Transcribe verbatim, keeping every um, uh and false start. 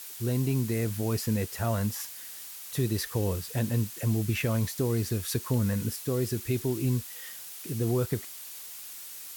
lending their voice and their talents to this cause. And, and, and we'll be showing stories of Sekun and the stories of people in the work of